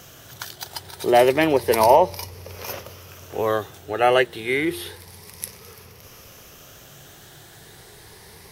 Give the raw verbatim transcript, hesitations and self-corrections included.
Leatherman with an awl, or what I like to use.